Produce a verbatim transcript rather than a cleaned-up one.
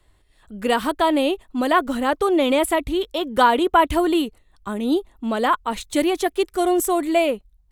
ग्राहकाने मला घरातून नेण्यासाठी एक गाडी पाठवली आणि मला आश्चर्यचकित करून सोडले.